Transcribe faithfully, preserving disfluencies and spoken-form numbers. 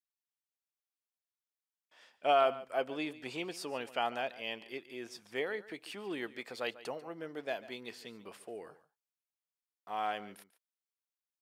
Uh, I believe Behemoth's the one who found that, and it is very peculiar because I don't remember that being a thing before. I'm